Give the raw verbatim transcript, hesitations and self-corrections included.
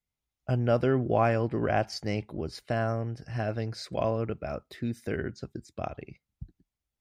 Another wild rat snake was found having swallowed about two-thirds of its body.